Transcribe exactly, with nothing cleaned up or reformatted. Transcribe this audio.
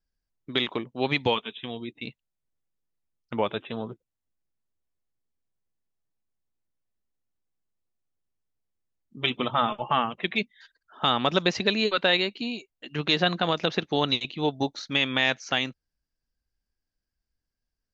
बिल्कुल, वो भी बहुत अच्छी मूवी थी। बहुत अच्छी मूवी। बिल्कुल, हाँ हाँ, क्योंकि हाँ मतलब बेसिकली ये बताया गया कि एजुकेशन का मतलब सिर्फ वो नहीं है कि वो बुक्स में मैथ साइंस